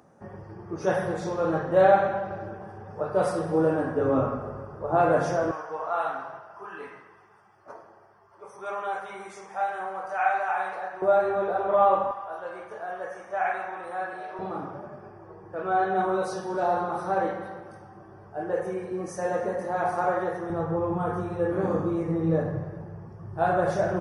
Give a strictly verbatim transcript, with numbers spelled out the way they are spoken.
تشخص لنا الداء وتصف لنا الدواء، وهذا شأن القرآن كله. يخبرنا فيه سبحانه وتعالى عن الأدواء والأمراض التي تعرض لهذه الأمم، كما أنه يصف لها المخارج التي إن سلكتها خرجت من الظلمات إلى النور بإذن الله. هذا شأن